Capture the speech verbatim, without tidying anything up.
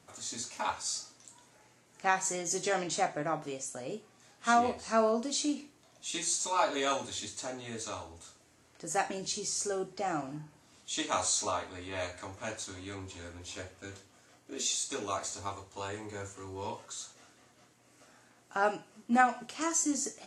This is Cass. Cass is a German Shepherd, obviously. How how old is she? She's slightly older. She's ten years old. Does that mean she's slowed down? She has slightly, yeah, compared to a young German Shepherd. But she still likes to have a play and go for walks. Um, now, Cass is